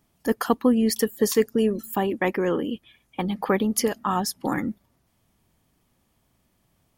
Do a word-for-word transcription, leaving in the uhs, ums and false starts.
The couple used to physically fight regularly, and according to Osbourne.